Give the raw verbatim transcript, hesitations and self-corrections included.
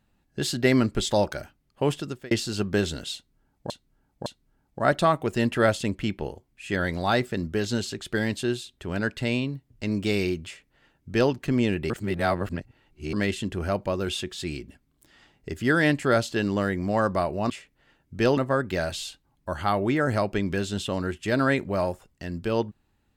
This is Damon Pistolka, host of The Faces of Business, where I talk with interesting people, sharing life and business experiences to entertain, engage, build community, information to help others succeed. If you're interested in learning more about one build of our guests or how we are helping business owners generate wealth and build